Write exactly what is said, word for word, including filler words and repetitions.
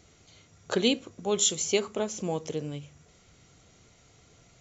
клип больше всех просмотренный